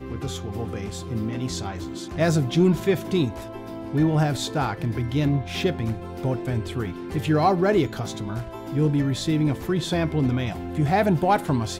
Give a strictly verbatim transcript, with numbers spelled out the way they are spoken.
with a swivel base in many sizes. As of June fifteenth, we will have stock and begin shipping BoatVent three. If you're already a customer, you'll be receiving a free sample in the mail. If you haven't bought from us